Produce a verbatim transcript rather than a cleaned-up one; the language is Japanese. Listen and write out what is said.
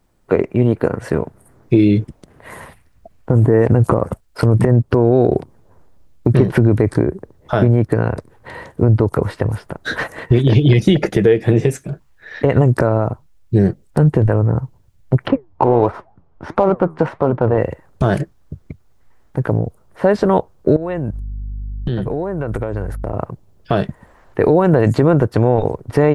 がユニークなんですよ。ええ、なんで、なんか、その伝統をうん。受け継ぐべく、はい。ユニークな運動会をしてました。ユ、ユユニークってどういう感じですか？え、なんか、うん。なんて言うんだろうな。結構、ススパルタっちゃスパルタで、はい。なんかもう、最初の応援、なんかうん。応援団とかあるじゃないですか。はい。で、応援団で自分たちも全員